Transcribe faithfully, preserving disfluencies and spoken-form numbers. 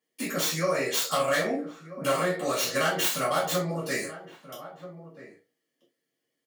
L'edificació és arreu de rebles grans travats amb morter.